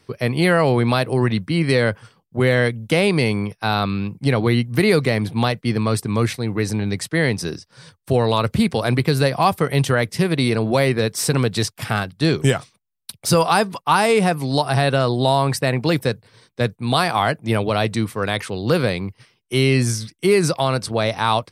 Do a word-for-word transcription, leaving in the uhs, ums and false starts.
an era, or we might already be there, where gaming, um, you know, where video games might be the most emotionally resonant experiences for a lot of people. And because they offer interactivity in a way that cinema just can't do. Yeah. So I've, I have lo- had a long-standing belief that that my art, you know, what I do for an actual living, is is on its way out